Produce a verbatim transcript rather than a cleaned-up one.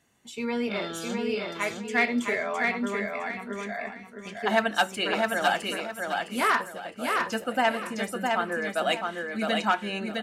She really is. Mm. She really is. Tried, she, tried and true. Tried and true. Our number one fan. For sure. I haven't updated. I haven't updated for Latchkey. Yeah, yeah. Just because I haven't seen her since Ponder, but like we've been talking.